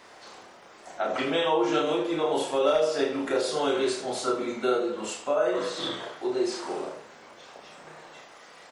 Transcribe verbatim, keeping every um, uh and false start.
A primeira hoje à noite vamos falar se a educação é responsabilidade dos pais ou da escola.